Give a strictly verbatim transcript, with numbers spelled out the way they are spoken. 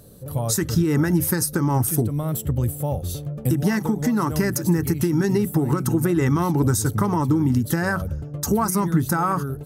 ce qui est manifestement faux. Et bien qu'aucune enquête n'ait été menée pour retrouver les membres de ce commando militaire, trois ans plus tard,